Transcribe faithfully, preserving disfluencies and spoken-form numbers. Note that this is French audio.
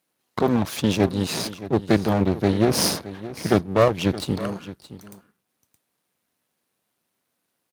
Comme on fit jadis au pédant de Véies, culotte bas, vieux tigre.